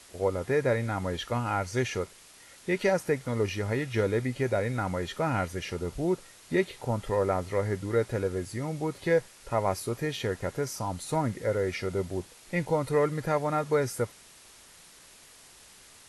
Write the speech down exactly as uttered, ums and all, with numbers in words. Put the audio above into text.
فوق‌العاده در این نمایشگاه عرضه شد. یکی از تکنولوژی‌های جالبی که در این نمایشگاه عرضه شده بود، یک کنترل از راه دور تلویزیون بود که توسط شرکت سامسونگ ارائه شده بود. این کنترل می‌تواند با استفاده